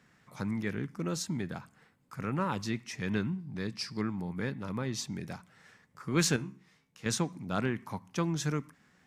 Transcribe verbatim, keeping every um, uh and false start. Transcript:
관계를 끊었습니다. 그러나 아직 죄는 내 죽을 몸에 남아 있습니다. 그것은 계속 나를 걱정스럽게